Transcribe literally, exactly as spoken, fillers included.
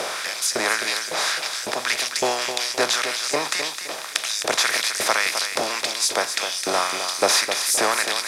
pubblico gli aggiornamenti per cercare di fare punti rispetto alla situazione